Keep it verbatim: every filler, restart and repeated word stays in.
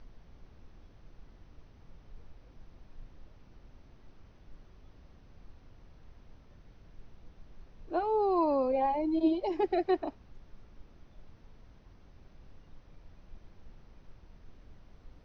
أوه يعني.